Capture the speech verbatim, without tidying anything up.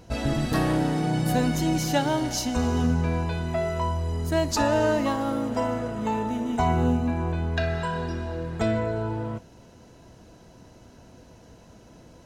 曾经想起，在这样的夜里，